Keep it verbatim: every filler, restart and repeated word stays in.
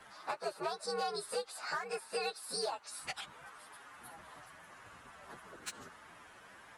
at this nineteen ninety-six Honda Civic C X.